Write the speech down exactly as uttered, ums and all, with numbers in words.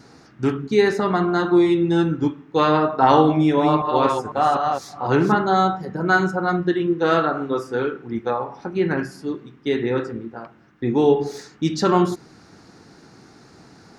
룻기에서 만나고 있는 룻과 나오미와 보아스가 얼마나 대단한 사람들인가라는 것을 우리가 확인할 수 있게 되어집니다. 그리고 이처럼